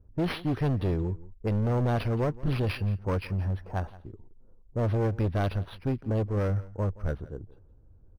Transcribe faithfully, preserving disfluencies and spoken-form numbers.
This you can do in no matter what position fortune has cast you, whether it be that of street laborer or president.